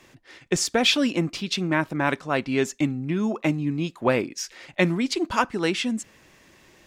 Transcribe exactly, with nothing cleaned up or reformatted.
especially in teaching mathematical ideas in new and unique ways and reaching populations